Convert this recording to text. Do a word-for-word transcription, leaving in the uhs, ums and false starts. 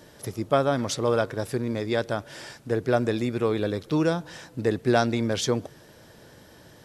Participada. Hemos hablado de la creación inmediata del plan del libro y la lectura, del plan de inversión